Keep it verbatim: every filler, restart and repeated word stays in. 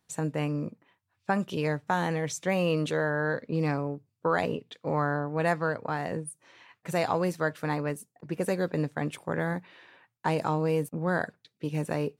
something funky or fun or strange or, you know, bright or whatever it was. Because I always worked when I was, because I grew up in the French Quarter, I always worked because I